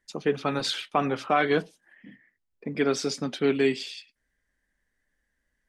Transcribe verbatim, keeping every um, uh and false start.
ist auf jeden Fall eine spannende Frage. Ich denke, das ist natürlich